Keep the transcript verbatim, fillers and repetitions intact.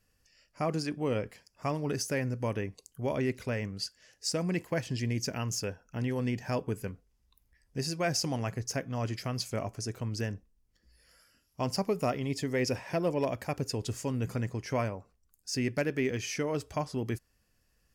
How does it work? How long will it stay in the body? What are your claims? So many questions you need to answer, and you will need help with them. This is where someone like a technology transfer officer comes in. On top of that, you need to raise a hell of a lot of capital to fund a clinical trial, so you better be as sure as possible before